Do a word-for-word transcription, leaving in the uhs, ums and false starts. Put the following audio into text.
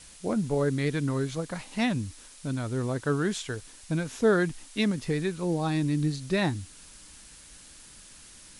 One boy made a noise like a hen, another like a rooster, and a third imitated a lion in his den.